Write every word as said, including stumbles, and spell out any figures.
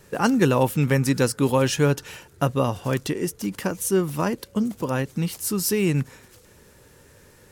angelaufen, wenn sie das Geräusch hört, aber heute ist die Katze weit und breit nicht zu sehen.